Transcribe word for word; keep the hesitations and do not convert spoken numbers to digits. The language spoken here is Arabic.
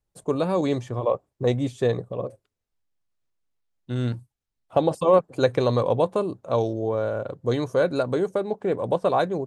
كلها ويمشي خلاص، ما يجيش تاني خلاص. امم محمد ثروت، لكن لما يبقى بطل او آه، بيومي فؤاد، لا بيومي فؤاد ممكن يبقى بطل عادي